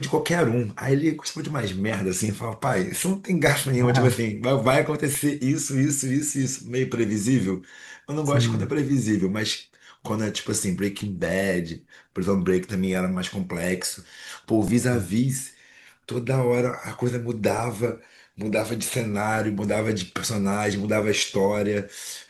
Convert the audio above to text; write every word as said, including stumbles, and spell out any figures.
de qualquer um. Aí ele gostava de umas merda assim, falava, pai, isso não tem gasto nenhum, tipo Ah, assim, vai, vai acontecer isso, isso, isso, isso, meio previsível. Eu não gosto quando é sim. previsível, mas quando é tipo assim, Breaking Bad, Prison Break também era mais complexo. Pô, Vis-a-Vis, toda hora a coisa mudava, mudava de cenário, mudava de personagem, mudava a história.